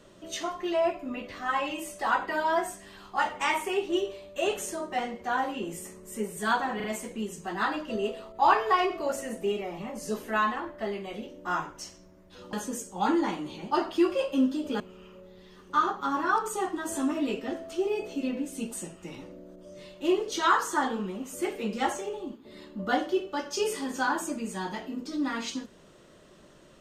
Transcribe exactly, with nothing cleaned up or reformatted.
Chocolate, मिठाई, starters और ऐसे ही एक सौ पैंतालीस से ज्यादा रेसिपीज बनाने के लिए ऑनलाइन कोर्सेज दे रहे हैं ज़ुफराना कुलिनरी आर्ट। क्लासेस ऑनलाइन है और क्योंकि इनकी क्लास आप आराम से अपना समय लेकर धीरे धीरे भी सीख सकते हैं। इन चार सालों में सिर्फ इंडिया से ही नहीं बल्कि पच्चीस हजार से भी ज्यादा इंटरनेशनल